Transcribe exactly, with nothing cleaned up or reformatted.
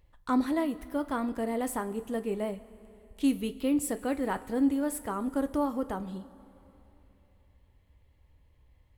आम्हाला इतकं काम करायला सांगितलं गेलंय की वीकेंडसकट रात्रंदिवस काम करतो आहोत आम्ही.